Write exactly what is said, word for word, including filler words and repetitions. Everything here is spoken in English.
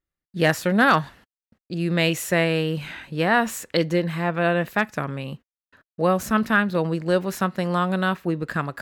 Yes or no? You may say, yes, it didn't have an effect on me. Well, sometimes when we live with something long enough, we become